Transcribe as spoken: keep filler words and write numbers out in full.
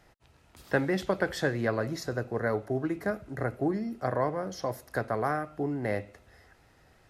També es pot accedir a la llista de correu pública recull arroba softcatalà punt net.